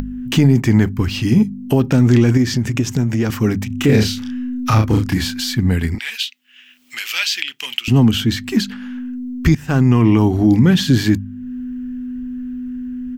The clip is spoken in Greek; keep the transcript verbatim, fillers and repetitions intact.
Εκείνη την εποχή, όταν δηλαδή οι συνθήκες ήταν διαφορετικές από τις σημερινές, με βάση λοιπόν τους νόμους φυσικής, πιθανολογούμε, συζητούμε